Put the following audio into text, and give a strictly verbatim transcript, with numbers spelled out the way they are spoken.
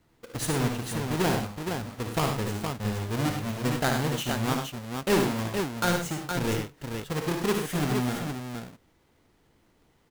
essere una fiction italiana, per fare degli ultimi vent'anni al cinema, è uno, anzi tre, sono quei tre film